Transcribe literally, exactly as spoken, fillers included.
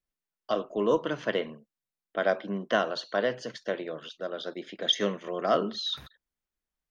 El color preferent per a pintar les parets exteriors de les edificacions rurals?